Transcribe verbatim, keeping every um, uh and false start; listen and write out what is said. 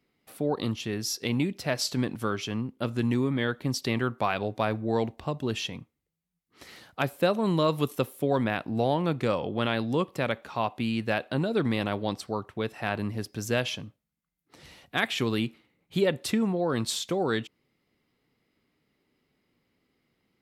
four inches, a New Testament version of the New American Standard Bible by World Publishing. I fell in love with the format long ago when I looked at a copy that another man I once worked with had in his possession. Actually, he had two more in storage.